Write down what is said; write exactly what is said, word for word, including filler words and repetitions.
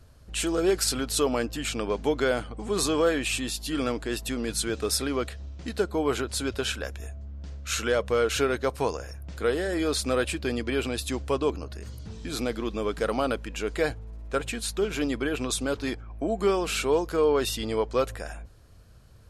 Человек с лицом античного бога, вызывающий в стильном костюме цвета сливок и такого же цвета шляпе. Шляпа широкополая, края ее с нарочитой небрежностью подогнуты. Из нагрудного кармана пиджака торчит столь же небрежно смятый угол шелкового синего платка.